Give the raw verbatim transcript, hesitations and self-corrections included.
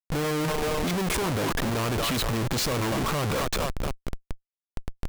No, even Thorndyke could not accuse me of dishonorable conduct.